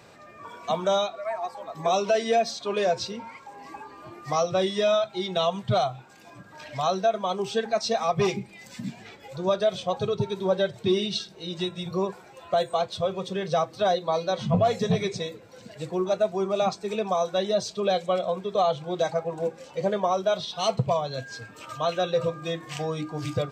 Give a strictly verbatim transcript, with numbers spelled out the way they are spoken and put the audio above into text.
আমরা মালদাইয়া স্টলে আছি। মালদাইয়া এই নামটা মালদার মানুষের কাছে আবেগ। দু হাজার সতেরো থেকে দু হাজার তেইশ এই যে দীর্ঘ প্রায় পাঁচ ছয় বছরের যাত্রায় মালদার সবাই জেনে গেছে যে কলকাতা বইমেলা আসতে গেলে মালদাইয়া স্টল একবার অন্তত আসবো, দেখা করব। এখানে মালদার স্বাদ পাওয়া যাচ্ছে, মালদার লেখকদের বই, কবিতার